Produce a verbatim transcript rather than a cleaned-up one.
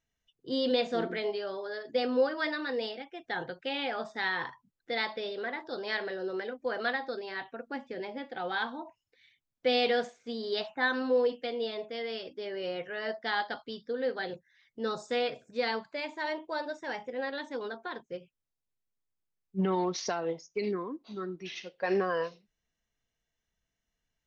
Y me sorprendió de muy buena manera que tanto que, o sea, traté de maratoneármelo, no me lo pude maratonear por cuestiones de trabajo, pero sí está muy pendiente de, de ver eh, cada capítulo y bueno, no sé, ya ustedes saben cuándo se va a estrenar la segunda parte. No, sabes que no, no han dicho acá nada.